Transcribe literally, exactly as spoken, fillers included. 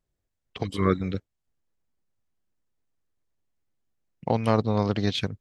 Toz halinde. Onlardan alır geçerim.